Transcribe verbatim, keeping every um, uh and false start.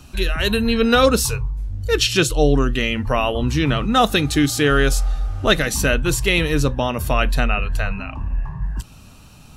I didn't even notice it. It's just older game problems, you know, nothing too serious. Like I said, this game is a bona fide ten out of ten though.